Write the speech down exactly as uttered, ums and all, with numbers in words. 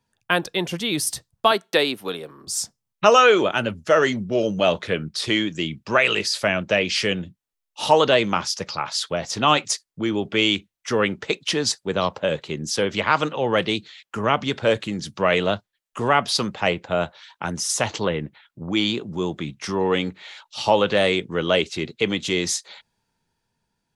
and introduced by Dave Williams. Hello, and a very warm welcome to the Braillists Foundation Holiday Masterclass, where tonight we will be drawing pictures with our Perkins. So if you haven't already, grab your Perkins Brailler, grab some paper and settle in. We will be drawing holiday-related images.